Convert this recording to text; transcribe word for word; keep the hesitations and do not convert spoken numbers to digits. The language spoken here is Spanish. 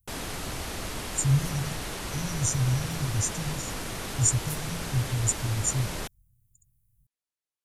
Su madre era diseñadora de vestidos y su padre un corresponsal.